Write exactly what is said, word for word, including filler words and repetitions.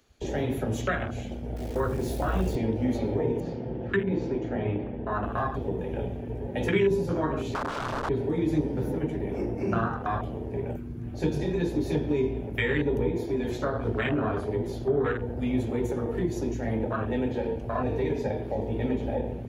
trained from scratch, or if it's fine-tuned using weights previously trained on optical data. And to me, this is more interesting because we're using bathymetry data, not optical data. So to do this, we simply vary the weights. We either start with randomized weights, or we use weights that were previously trained on an image on a data set called the ImageNet.